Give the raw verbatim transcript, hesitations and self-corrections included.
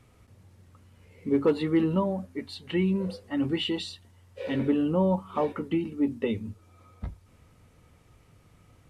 Because he will know its dreams and wishes and will know how to deal with them.